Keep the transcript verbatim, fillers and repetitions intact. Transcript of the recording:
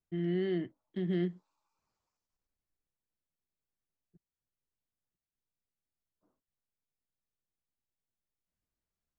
อืมอือฮึ